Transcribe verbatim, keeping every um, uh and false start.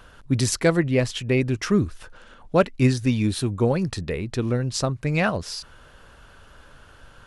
We discovered yesterday the truth. What is the use of going today to learn something else?